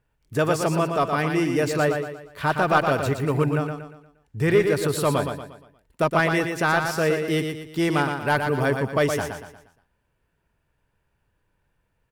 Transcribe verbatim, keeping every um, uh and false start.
जबसम्म तपाईँले यसलाई खाताबाट झिक्नुहुन्न, धेरैजसो समय तपाईँले चार सय एक केमा राख्नुभएको पैसा